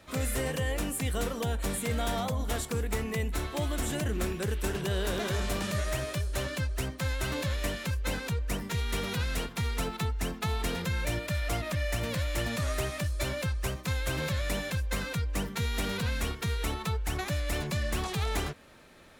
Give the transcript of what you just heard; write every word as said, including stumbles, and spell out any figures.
Көздерің сиқырлы, сені алғаш көргеннен болып жүрмін бір түрді.